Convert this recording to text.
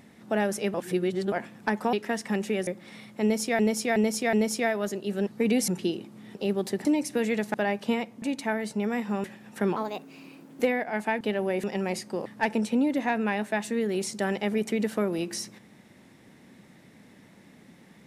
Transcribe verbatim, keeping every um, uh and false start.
what I was able to do. I qualified cross country as and this year and this year and this year and this year I wasn't even reducing P. Able to get exposure to, but I can't do towers near my home from all of it. There are five get away from in my school. I continue to have myofascial release done every three to four weeks.